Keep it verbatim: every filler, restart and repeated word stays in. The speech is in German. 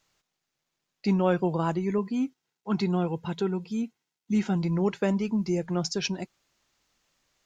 Die Neuroradiologie und die Neuropathologie liefern die notwendigen diagnostischen Erkenntnisse.